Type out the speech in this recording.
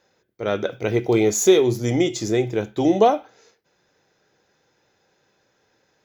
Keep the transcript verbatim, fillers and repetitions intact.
para reconhecer os limites entre a tumba